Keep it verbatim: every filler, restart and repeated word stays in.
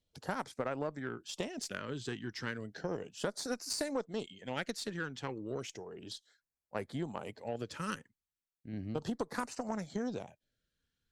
the cops, but I love your stance now is that you're trying to encourage. That's that's the same with me. You know, I could sit here and tell war stories like you, Mike, all the time. Mm-hmm. But people, cops don't want to hear that.